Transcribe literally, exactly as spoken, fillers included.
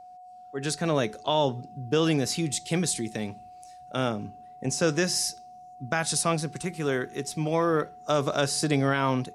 we're just kind of like all building this huge chemistry thing. Um, and so this batch of songs in particular, it's more of us sitting around